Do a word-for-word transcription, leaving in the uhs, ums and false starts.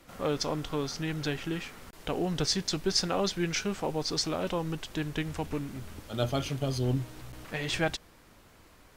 Alles andere ist nebensächlich. Da oben, das sieht so ein bisschen aus wie ein Schiff, aber es ist leider mit dem Ding verbunden. An der falschen Person. Ey, ich werde...